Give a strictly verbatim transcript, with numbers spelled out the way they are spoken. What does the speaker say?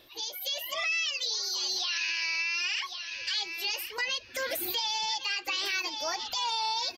This is Malia. I just wanted to say that I had a good day.